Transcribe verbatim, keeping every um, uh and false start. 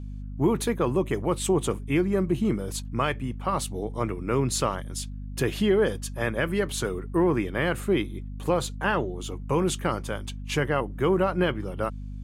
We'll take a look at what sorts of alien behemoths might be possible under known science. To hear it and every episode early and ad-free, plus hours of bonus content, check out go dot nebula dot com.